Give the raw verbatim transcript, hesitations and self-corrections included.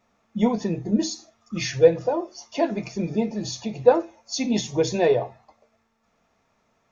Yiwet n tmest yecban ta tekker deg temdint n Skikda sin n yiseggasen aya.